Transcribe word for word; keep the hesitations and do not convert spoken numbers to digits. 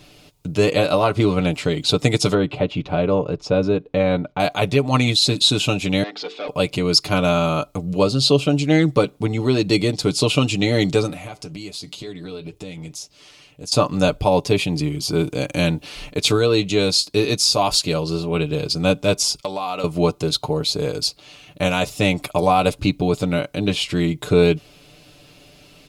the, a lot of people have been intrigued. So I think it's a very catchy title. It says it. And I, I didn't want to use social engineering because I felt like it was kind of, it wasn't social engineering. But when you really dig into it, social engineering doesn't have to be a security related thing. It's It's something that politicians use, and it's really just, it's soft skills is what it is. And that that's a lot of what this course is. And I think a lot of people within our industry could